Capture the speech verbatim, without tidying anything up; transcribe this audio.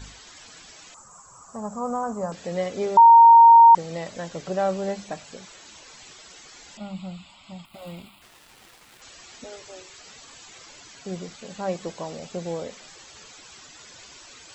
なんか東南アジアってね、有名でね、なんかグラブでしたっけ？うんうんうんうん。いいですよ。タイとかもすごい